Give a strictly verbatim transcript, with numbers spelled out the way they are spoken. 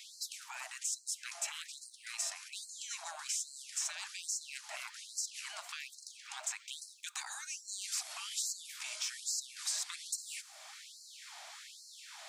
provided some spectacular racing, really were received sideways impacts in the fight once again. But the early years of features spectacular.